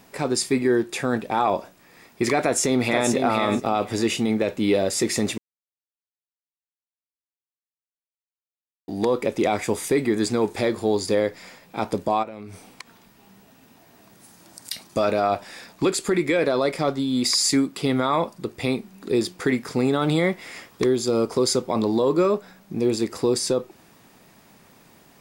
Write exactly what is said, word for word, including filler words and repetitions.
how this figure turned out. He's got that same hand, that same um, hand. Uh, positioning that the uh, six inch. Look at the actual figure. There's no peg holes there at the bottom, but uh, looks pretty good. I like how the suit came out. The paint is pretty clean on here. There's a close-up on the logo. And there's a close-up